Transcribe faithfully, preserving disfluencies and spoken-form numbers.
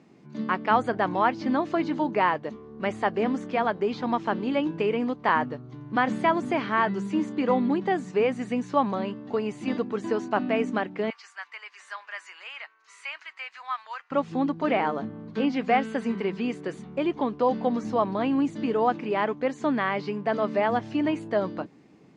A causa da morte não foi divulgada, mas sabemos que ela deixa uma família inteira enlutada. Marcelo Serrado se inspirou muitas vezes em sua mãe, conhecido por seus papéis marcantes na televisão brasileira, sempre teve um amor profundo por ela. Em diversas entrevistas, ele contou como sua mãe o inspirou a criar o personagem da novela Fina Estampa.